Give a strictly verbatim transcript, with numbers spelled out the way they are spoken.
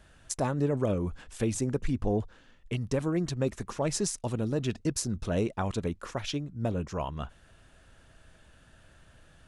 stand in a row, facing the people, endeavouring to make the crisis of an alleged Ibsen play out of a crashing melodrama.